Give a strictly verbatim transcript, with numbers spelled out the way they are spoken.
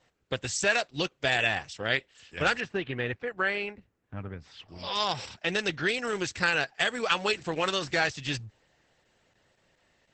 but the setup looked badass, right? Yeah. But I'm just thinking, man, if it rained, that would have been sweet. Oh, and then the green room is kind of every. I'm waiting for one of those guys to just